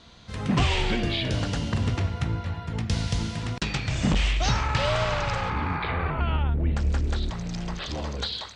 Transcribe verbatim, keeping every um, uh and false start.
Finish him. Ah! Liu Kang wins. Flawless.